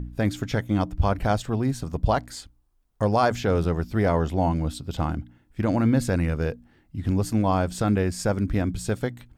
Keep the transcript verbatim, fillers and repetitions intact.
Thanks for checking out the podcast release of The Plex. Our live show is over three hours long most of the time. If you don't want to miss any of it, you can listen live Sundays, seven p.m. Pacific,